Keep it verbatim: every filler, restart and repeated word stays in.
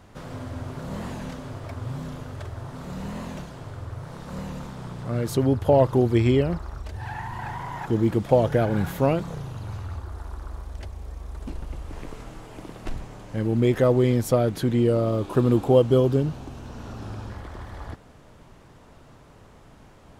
Alright, so we'll park over here. So we can park out in front. And we'll make our way inside to the uh, criminal court building.